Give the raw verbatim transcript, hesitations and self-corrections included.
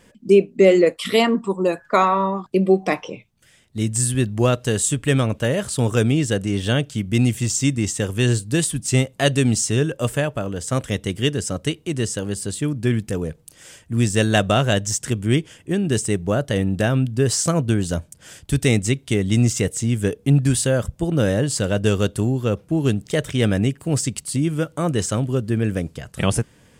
des belles crèmes pour le corps, des beaux paquets. Les dix-huit boîtes supplémentaires sont remises à des gens qui bénéficient des services de soutien à domicile offerts par le Centre intégré de santé et de services sociaux de l'Outaouais. Louiselle Labarre a distribué une de ces boîtes à une dame de cent deux ans. Tout indique que l'initiative Une douceur pour Noël sera de retour pour une quatrième année consécutive en décembre deux mille vingt-quatre. Et on sait